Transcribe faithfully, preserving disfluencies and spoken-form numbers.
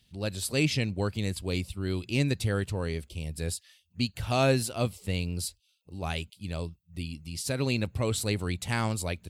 legislation working its way through in the territory of Kansas because of things like, you know, the, the settling of pro-slavery towns like the